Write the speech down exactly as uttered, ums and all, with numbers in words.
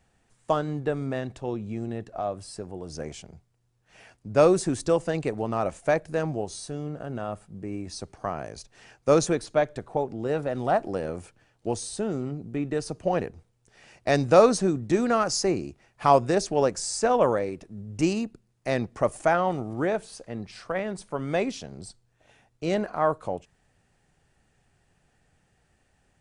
fundamental unit of civilization. Those who still think it will not affect them will soon enough be surprised. Those who expect to, quote, live and let live will soon be disappointed. And those who do not see how this will accelerate deep and profound rifts and transformations in our culture